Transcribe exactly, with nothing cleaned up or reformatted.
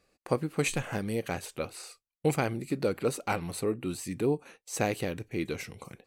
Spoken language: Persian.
پاپی پشت همه قتلاست. اون فهمیده که داگلاس الماسا رو دزدیده و سعی کرده پیداشون کنه.